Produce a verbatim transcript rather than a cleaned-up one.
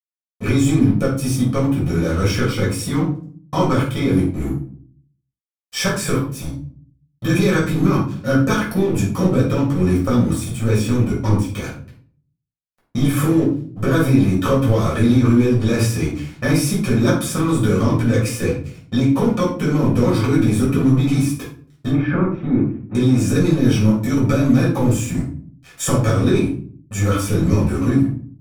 résume une participante de la recherche-action embarquée avec nous. Chaque sortie devient rapidement un parcours du combattant pour les femmes en situation de handicap. Il faut braver les trottoirs et les ruelles glacées, ainsi que l'absence de rampe d'accès, les comportements dangereux des automobilistes, les chantiers et les aménagements urbains mal conçus, sans parler du harcèlement de rue.